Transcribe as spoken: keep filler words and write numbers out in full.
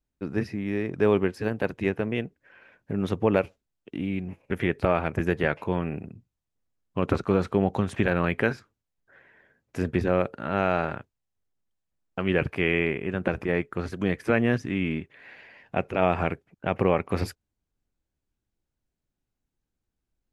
decide devolverse a la Antártida también, en un oso polar, y prefiere trabajar desde allá con, con otras cosas como conspiranoicas. Entonces empieza a, a mirar que en Antártida hay cosas muy extrañas y a trabajar, a probar cosas